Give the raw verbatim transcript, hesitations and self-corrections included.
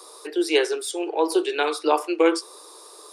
enthusiasm soon also denounced Laufenberg's